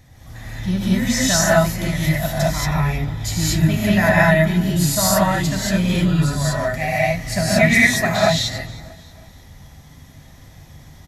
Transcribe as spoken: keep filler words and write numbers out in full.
Give yourself the gift of time to think about everything you saw and took in you, okay? So here's your question.